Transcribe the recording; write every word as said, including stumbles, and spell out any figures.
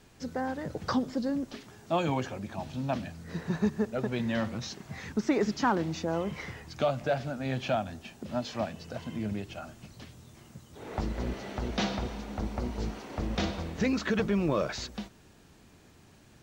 About it, or confident? Oh, you always got to be confident, haven't you? Never be nervous. We'll see it as a challenge, shall we? It's got definitely a challenge. That's right, it's definitely going to be a challenge. Things could have been worse.